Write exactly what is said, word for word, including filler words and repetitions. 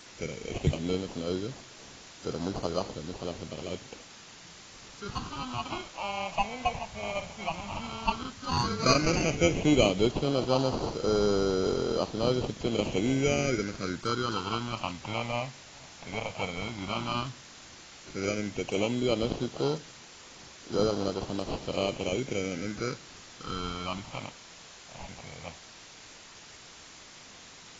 pero es que también es una de ellas, pero muy salvaje, muy salvaje para la época. Eh, también vais a hacer gira, ¿no? Vamos a hacer gira, de hecho nos vamos eh, a finales de septiembre a Sevilla, iremos a Vitoria, Logroño, Pamplona, Girona, seguramente Colombia, México, y hay alguna cosa más cerrada por ahí, pero obviamente eh, la mexicana. Así que,